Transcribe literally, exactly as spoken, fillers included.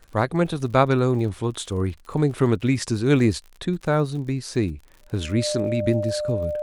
fragment of the Babylonian flood story, coming from at least as early as two thousand B C, has recently been discovered.